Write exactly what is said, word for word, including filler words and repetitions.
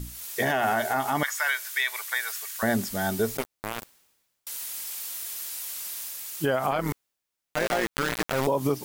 Yeah, I, I'm excited to be able to play this with friends, man. This. Is... Yeah, I'm. I, I agree. I love this.